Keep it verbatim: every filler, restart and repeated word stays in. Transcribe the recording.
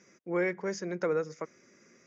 وكويس إن أنت بدأت تفكّر